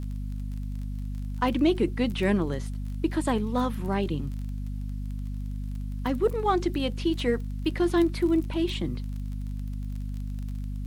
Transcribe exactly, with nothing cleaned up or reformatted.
I'd make a good journalist because I love writing. I wouldn't want to be a teacher because I'm too impatient.